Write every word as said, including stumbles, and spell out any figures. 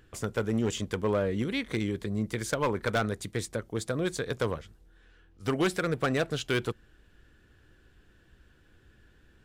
Она тогда не очень-то была еврейка, ее это не интересовало, и когда она теперь такой становится, это важно. С другой стороны, понятно, что это